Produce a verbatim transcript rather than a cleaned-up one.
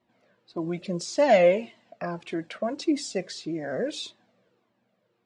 So we can say after twenty-six years,